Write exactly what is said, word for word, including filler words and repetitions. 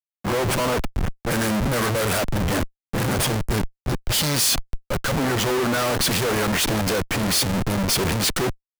wrote on it, and then never let it happen again. And I think that he's a couple years older now, so he already understands that piece, and, and so he's good.